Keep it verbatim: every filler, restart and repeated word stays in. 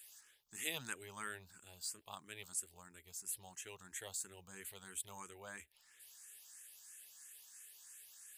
the hymn that we learn, uh, some, uh, many of us have learned, I guess, as small children, trust and obey, for there's no other way.